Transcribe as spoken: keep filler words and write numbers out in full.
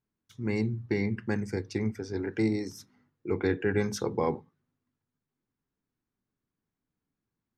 main paint manufacturing facility is located in suburb.